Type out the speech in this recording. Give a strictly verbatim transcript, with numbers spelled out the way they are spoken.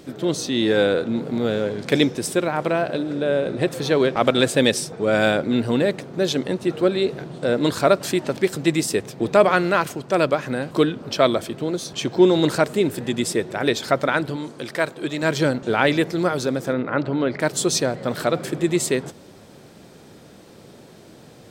التونسي كلمة السر عبر الهاتف الجوال عبر الاس ام اس، ومن هناك تنجم انت تولي منخرط في تطبيق الديديسات. وطبعا نعرفوا الطلبه احنا كل ان شاء الله في تونس يكونوا منخرطين في الديديسات. علاش؟ خاطر عندهم الكارت اودينار جون، العائلات المعوزه مثلا عندهم الكارت سوسيال تنخرط في الديديسات.